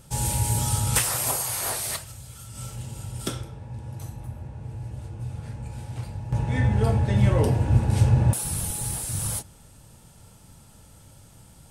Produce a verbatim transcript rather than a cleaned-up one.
Теперь берем тонировку.